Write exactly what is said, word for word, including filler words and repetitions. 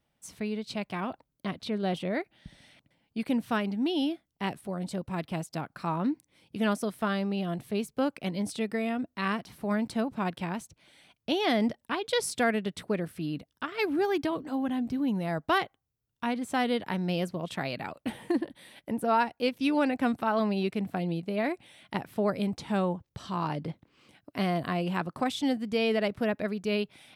for you to check out at your leisure. You can find me at foreign tow podcast dot com. You can also find me on Facebook and Instagram at Foreign Tow Podcast. And I just started a Twitter feed. I really don't know what I'm doing there, but I decided I may as well try it out. And so I, if you want to come follow me, you can find me there at Foreign Tow Pod. And I have a question of the day that I put up every day.